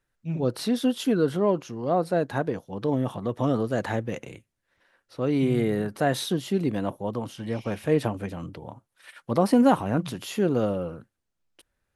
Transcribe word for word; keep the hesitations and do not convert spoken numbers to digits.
我嗯其实去的时候主要在台北活动，有好多朋友都在台北，所以嗯在市区里面的活动时间会非常非常多。我到现在好像只去了